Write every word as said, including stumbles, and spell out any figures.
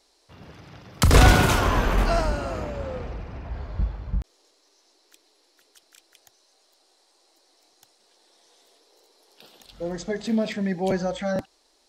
Don't expect too much from me, boys. I'll try.